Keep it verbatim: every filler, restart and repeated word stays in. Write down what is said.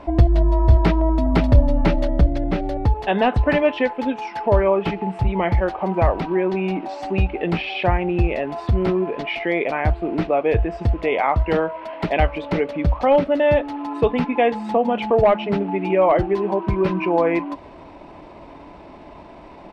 And that's pretty much it for the tutorial. As you can see, my hair comes out really sleek and shiny and smooth and straight, and I absolutely love it. This is the day after, and I've just put a few curls in it. So thank you guys so much for watching the video. I really hope you enjoyed.